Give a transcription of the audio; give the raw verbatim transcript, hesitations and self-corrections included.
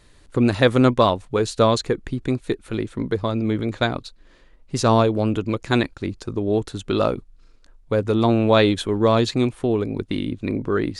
From the heaven above, where stars kept peeping fitfully from behind the moving clouds, his eye wandered mechanically to the waters below, where the long waves were rising and falling with the evening breeze.